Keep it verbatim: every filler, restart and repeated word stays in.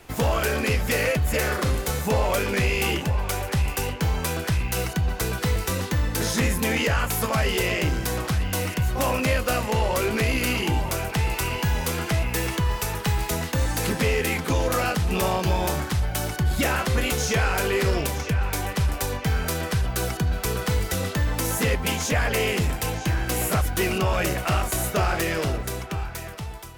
Вольный ветер, вольный, жизнью я своей вполне довольный. К берегу родному я причалил, все печали за спиной оставил.